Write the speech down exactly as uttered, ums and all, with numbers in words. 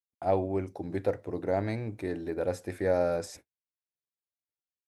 اول كمبيوتر بروجرامنج اللي درست فيها س-